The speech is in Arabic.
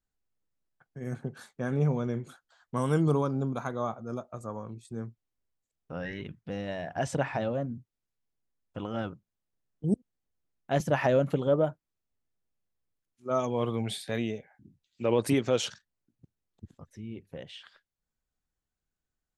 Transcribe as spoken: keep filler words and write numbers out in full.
يعني ايه هو نمر؟ ما هو نمر هو النمر حاجة واحدة؟ لا طبعا مش نمر. طيب آه، اسرع حيوان في الغابة. اسرع حيوان في الغابة. لا برضه مش سريع، ده بطيء فشخ. بطيء فشخ.